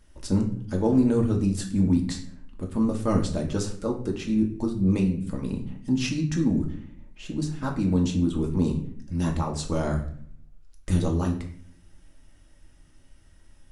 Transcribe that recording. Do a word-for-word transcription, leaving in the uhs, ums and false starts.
I've only known her these few weeks, but from the first I just felt that she was made for me, and she too. She was happy when she was with me, and that I'll swear. There's a light